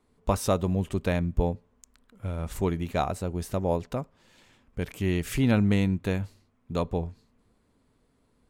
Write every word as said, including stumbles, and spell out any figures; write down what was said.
passato molto tempo uh, fuori di casa questa volta, perché finalmente, dopo